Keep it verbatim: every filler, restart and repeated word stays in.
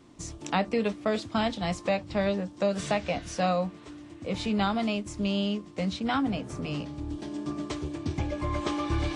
I threw the first punch, and I expect her to throw the second. So if she nominates me, then she nominates me.